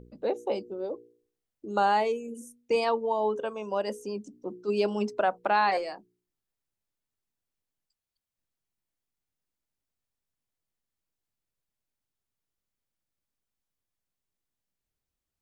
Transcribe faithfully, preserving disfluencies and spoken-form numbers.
Perfeito, viu? Mas tem alguma outra memória assim, tipo, tu ia muito pra praia?